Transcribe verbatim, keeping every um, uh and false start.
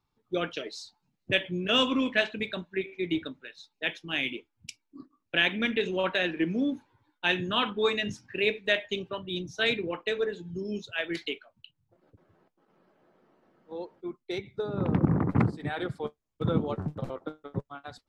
your choice. That nerve root has to be completely decompressed. That's my idea. Fragment is what I'll remove. I'll not go in and scrape that thing from the inside. Whatever is loose, I will take out. So to take the scenario further, what Doctor Rohan has